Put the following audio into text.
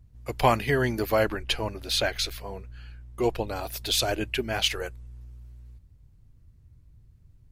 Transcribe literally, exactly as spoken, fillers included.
Upon hearing the vibrant tone of the saxophone, Gopalnath decided to master it.